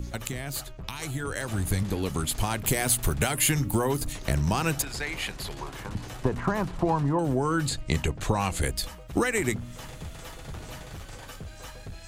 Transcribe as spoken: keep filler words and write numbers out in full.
Podcast. I Hear Everything delivers podcast production, growth, and monetization solutions that transform your words into profit. Ready to